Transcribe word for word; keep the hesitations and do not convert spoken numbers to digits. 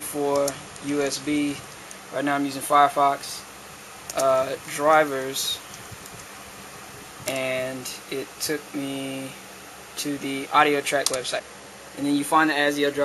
for U S B. Right now I'm using Firefox uh, drivers, and it took me to the AudioTrack website. And then you find the ASIO driver.